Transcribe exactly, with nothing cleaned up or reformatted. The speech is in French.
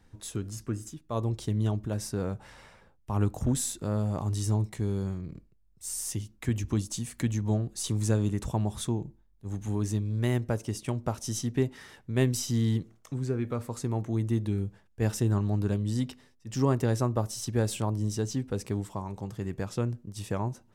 Ce dispositif pardon, qui est mis en place euh, par le Crous euh, en disant que c'est que du positif, que du bon. Si vous avez les trois morceaux, ne vous posez même pas de questions, participez. Même si vous n'avez pas forcément pour idée de percer dans le monde de la musique, c'est toujours intéressant de participer à ce genre d'initiative parce qu'elle vous fera rencontrer des personnes différentes.